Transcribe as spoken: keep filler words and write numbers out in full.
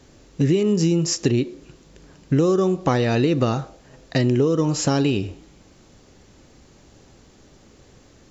Rienzi Street, Lorong Paya Lebar and Lorong Salleh.